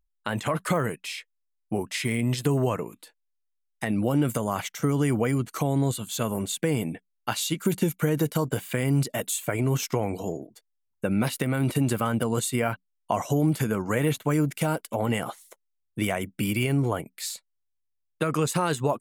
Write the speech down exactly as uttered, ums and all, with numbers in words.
and her courage will change the world. In one of the last truly wild corners of southern Spain, a secretive predator defends its final stronghold. The misty mountains of Andalusia are home to the rarest wildcat on Earth, the Iberian lynx. Douglas has worked